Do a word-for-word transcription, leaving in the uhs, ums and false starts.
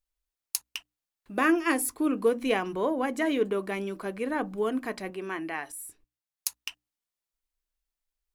Bang' a skul godhiambo, wajayudo ga nyuka gi rabuon kata gi mandas.